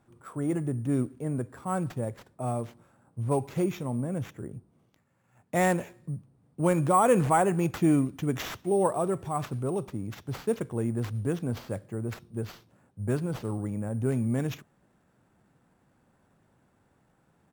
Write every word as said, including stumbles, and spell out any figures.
created to do in the context of vocational ministry. And when God invited me to, to explore other possibilities, specifically this business sector, this, this business arena, doing ministry,